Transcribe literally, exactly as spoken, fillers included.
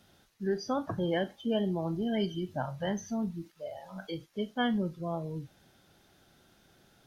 Le centre est actuellement dirigé par Vincent Duclerc et Stéphane Audouin-Rosou.